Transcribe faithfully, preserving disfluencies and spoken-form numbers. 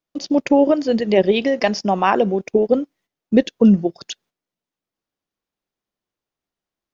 Induktionsmotoren sind in der Regel ganz normale Motoren mit Unwucht.